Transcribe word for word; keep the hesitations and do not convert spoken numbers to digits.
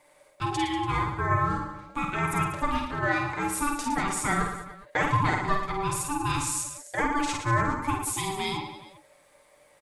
I didn't know, girl, but as I put it on, I said to myself, I'm not looking this and this. I wish Earl could see me.